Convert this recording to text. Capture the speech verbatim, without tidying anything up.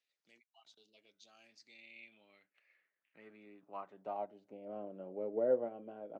Maybe watch a, like a Giants game or maybe watch a Dodgers game. I don't know. Where wherever I'm at, I'm